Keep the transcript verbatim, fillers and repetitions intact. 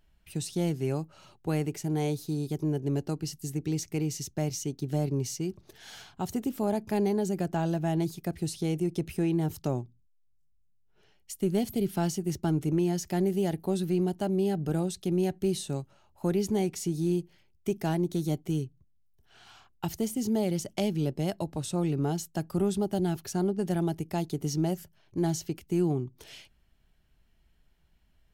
Ποιο σχέδιο που έδειξε να έχει για την αντιμετώπιση της διπλής κρίσης πέρσι η κυβέρνηση, αυτή τη φορά κανένας δεν κατάλαβε αν έχει κάποιο σχέδιο και ποιο είναι αυτό. Στη δεύτερη φάση της πανδημίας κάνει διαρκώς βήματα μία μπρος και μία πίσω, χωρίς να εξηγεί τι κάνει και γιατί. Αυτές τις μέρες έβλεπε, όπως όλοι μας, τα κρούσματα να αυξάνονται δραματικά και τις ΜΕΘ να ασφικτιούν.